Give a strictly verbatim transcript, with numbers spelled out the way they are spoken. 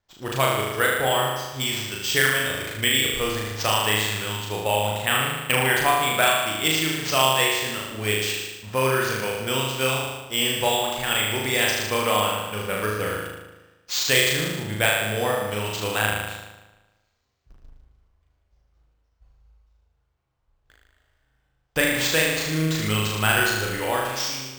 We're talking with Brett Barnes. He's the chairman of the committee opposing consolidation in Milledgeville-Baldwin County. And we are talking about the issue of consolidation, which voters in both Milledgeville and Baldwin County will be asked to vote on November third. Stay tuned. We'll be back for more Milledgeville Matters. Thank you for staying tuned to Milledgeville Matters on W R G C